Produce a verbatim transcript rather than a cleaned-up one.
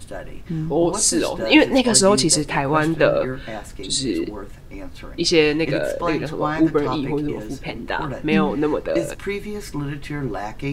哦，是哦，因为那个时候其实台湾的就是一些那个那个叫什么 Uber E 或者什么 Foodpanda 没有那么的